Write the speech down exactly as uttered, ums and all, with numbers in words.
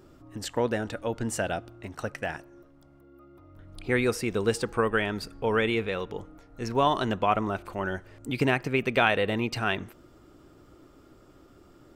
and scroll down to Open Setup and click that. Here you'll see the list of programs already available. As well, in the bottom left corner, you can activate the guide at any time.